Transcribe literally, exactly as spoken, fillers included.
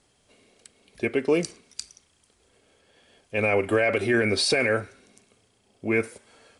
typically, and I would grab it here in the center with